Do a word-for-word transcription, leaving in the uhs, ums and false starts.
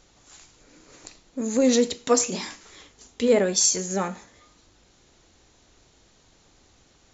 выжить после первый сезон